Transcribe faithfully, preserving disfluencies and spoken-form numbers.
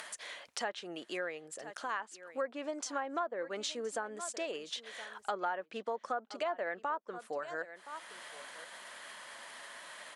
touching the earrings and clasp were given to my mother when she was on the stage. A lot of people clubbed together and bought them for her.